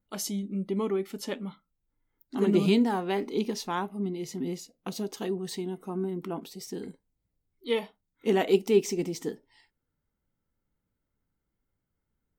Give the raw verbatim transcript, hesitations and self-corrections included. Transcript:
og sige, det må du ikke fortælle mig. Nå, men det er hende, der har valgt ikke at svare på min sms, og så tre uger senere komme med en blomst i stedet. Ja. Eller ikke, det er ikke sikkert i stedet.